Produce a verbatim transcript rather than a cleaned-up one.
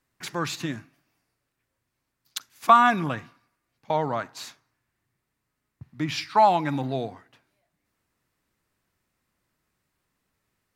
Verse ten. Finally, Paul writes, be strong in the Lord